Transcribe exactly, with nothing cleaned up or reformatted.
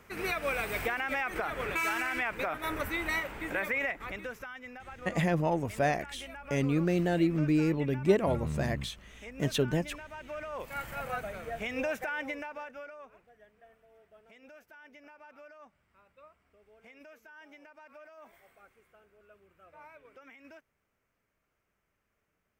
Have all the facts, and you may not even be able to get all the facts, and so that's Hindustan जिंदाबाद बोलो, हिंदुस्तान जिंदाबाद बोलो, हिंदुस्तान जिंदाबाद बोलो, पाकिस्तान बोल रहा मुर्दाबाद, तुम हिंदुस्तान